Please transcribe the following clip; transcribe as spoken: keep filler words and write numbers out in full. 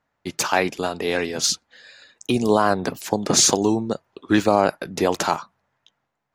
tideland areas inland from the Saloum River delta.